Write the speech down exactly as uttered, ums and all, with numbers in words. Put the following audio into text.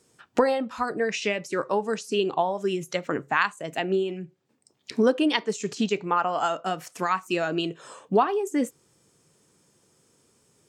brand partnerships, you're overseeing all of these different facets. I mean, looking at the strategic model of, of Thrasio, I mean, why is this